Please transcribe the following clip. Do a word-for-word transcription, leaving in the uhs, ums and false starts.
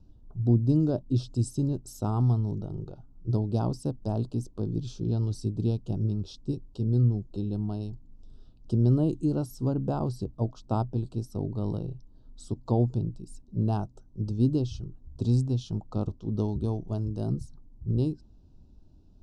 Būdinga ištisinė samanų danga. Daugiausia pelkės paviršiuje nusidriekia minkšti kiminų kilimai. Kiminai yra svarbiausi aukštapelkės augalai, sukaupiantys net dvidešimt trisdešimt kartų daugiau vandens nei